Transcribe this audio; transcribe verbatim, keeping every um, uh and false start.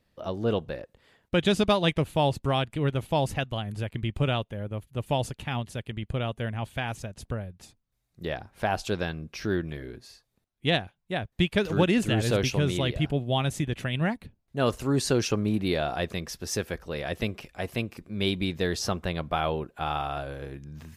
a little bit. But just about like the false broad or the false headlines that can be put out there, the the false accounts that can be put out there and how fast that spreads. Yeah, faster than true news. Yeah, yeah. Because through, what is that? Is it because media. Like people want to see the train wreck? No, through social media, I think specifically. I think I think maybe there's something about uh,